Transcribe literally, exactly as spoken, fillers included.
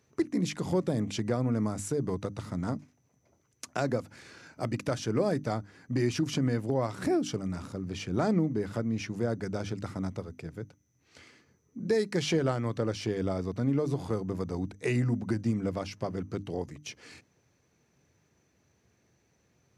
בלתי נשכחות ההן כשגרנו למעשה באותה תחנה. אגב, הבקתה שלו הייתה ביישוב שמעברו האחר של הנחל, ושלנו באחד מיישובי הגדה של תחנת הרכבת. די קשה לענות על השאלה הזאת, אני לא זוכר בוודאות אילו בגדים לבש פאבל פטרוביץ'.